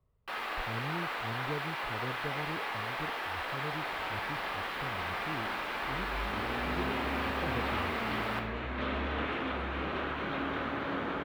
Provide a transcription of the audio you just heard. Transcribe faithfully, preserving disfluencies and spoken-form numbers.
স্থানীয় পাঞ্জাবি খাবার দাবারে আমাদের অস্বাভাবিক খাঁটি স্বাদটা না পেয়ে অনেক হতাশা হতে হয়।